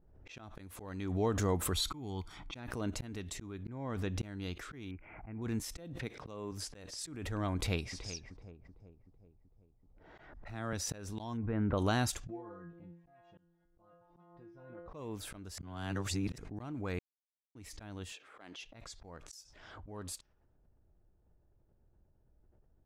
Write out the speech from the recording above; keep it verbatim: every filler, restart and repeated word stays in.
Shopping for a new wardrobe for school, Jacqueline tended to ignore the dernier cri and would instead pick clothes that suited her own taste. Paris has long been the last word in fashion, but designer clothes from the Saint runway are stylish French exports. Words